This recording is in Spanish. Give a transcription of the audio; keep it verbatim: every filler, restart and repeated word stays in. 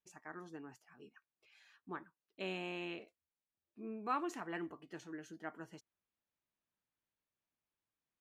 sacarlos de nuestra vida. Bueno, eh, vamos a hablar un poquito sobre los ultraprocesados.